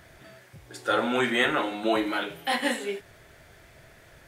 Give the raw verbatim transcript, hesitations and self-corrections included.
estar muy bien o muy mal. Sí.